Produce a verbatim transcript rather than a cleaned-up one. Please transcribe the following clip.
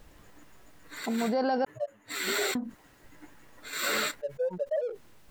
मुझे लगा